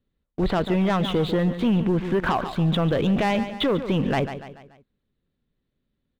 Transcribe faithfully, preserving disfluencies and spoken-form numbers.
吴小军让学生进一步思考心中的应该究竟来